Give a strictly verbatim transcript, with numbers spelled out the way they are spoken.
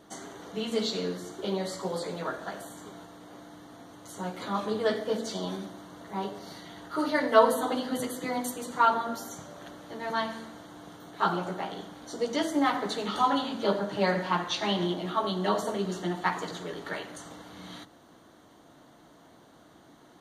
these issues in your schools or in your workplace? So I count maybe like fifteen, right? Who here knows somebody who's experienced these problems in their life? Probably everybody. So the disconnect between how many feel prepared to have training and how many know somebody who's been affected is really great.